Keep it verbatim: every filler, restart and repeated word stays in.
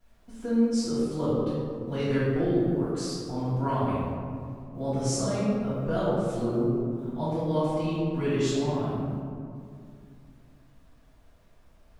Elephants afloat lay their bulwarks on the brine, while the sight of battle flew on the lofty British line.